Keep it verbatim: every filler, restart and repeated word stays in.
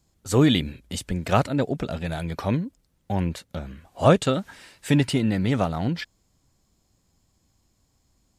So, ihr Lieben, ich bin gerade an der Opel Arena angekommen und ähm, heute findet hier in der Mewa Lounge